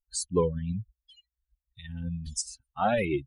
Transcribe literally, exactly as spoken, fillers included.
exploring, and I